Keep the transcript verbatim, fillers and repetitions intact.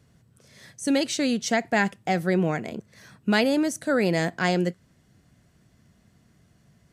So make sure you check back every morning. My name is Karina. I am the